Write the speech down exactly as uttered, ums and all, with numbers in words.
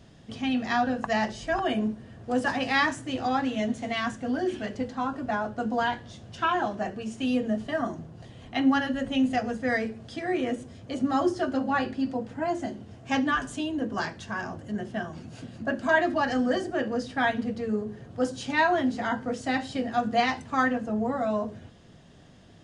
Came out of that showing was I asked the audience and asked Elizabeth to talk about the black child that we see in the film. And one of the things that was very curious is most of the white people present had not seen the black child in the film. But part of what Elizabeth was trying to do was challenge our perception of that part of the world